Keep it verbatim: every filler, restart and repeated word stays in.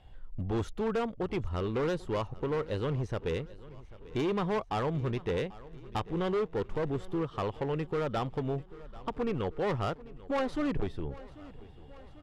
বস্তুৰ দাম অতি ভালদৰে চোৱাসকলৰ এজন হিচাপে এই মাহৰ আৰম্ভণিতে আপোনালৈ পঠোৱা বস্তুৰ সালসলনি কৰা দামসমূহ আপুনি নপঢ়াত মই আচৰিত হৈছোঁ।